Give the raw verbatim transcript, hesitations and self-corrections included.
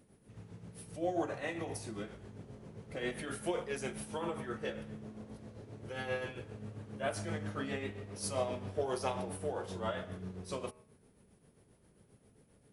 forward angle to it, okay, if your foot is in front of your hip, then that's going to create some horizontal force, right? So the